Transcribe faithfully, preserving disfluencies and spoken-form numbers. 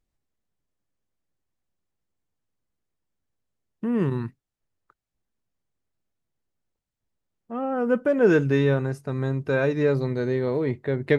Mm, ah, depende del día, honestamente. Hay días donde digo, uy, qué, qué